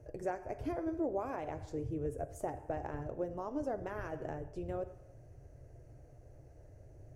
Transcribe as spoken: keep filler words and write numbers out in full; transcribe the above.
exactly. I can't remember why actually he was upset, but uh, when llamas are mad, uh, do you know what